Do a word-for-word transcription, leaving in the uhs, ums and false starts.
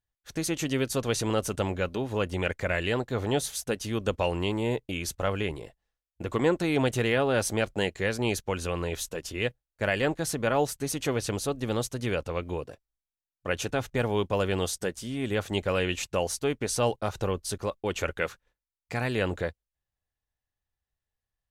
В тысяча девятьсот восемнадцатом году Владимир Короленко внес в статью дополнение и исправление. Документы и материалы о смертной казни, использованные в статье, Короленко собирал с тысяча восемьсот девяносто девятого года. Прочитав первую половину статьи, Лев Николаевич Толстой писал автору цикла очерков: «Короленко.